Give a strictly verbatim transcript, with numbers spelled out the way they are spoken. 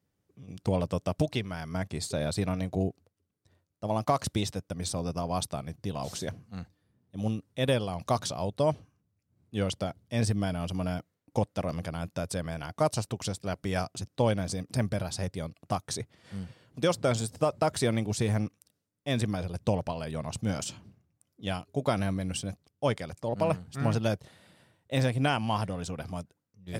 tuolla tota Pukinmäen mäkissä ja siinä on niinku tavallaan kaksi pistettä, missä otetaan vastaan niitä tilauksia. Mm. Ja mun edellä on kaksi autoa, joista ensimmäinen on semmoinen kottero, mikä näyttää, että se menee katsastuksesta läpi ja sitten toinen sen perässä heti on taksi. Mm. Mutta jostain syystä ta- taksi on niinku siihen ensimmäiselle tolpalle jonos myös. Ja kukaan ei ole mennyt sinne oikealle tolpalle. Mm. Sitten mm. mä oon silleen, että ensinnäkin näen mahdollisuuden, että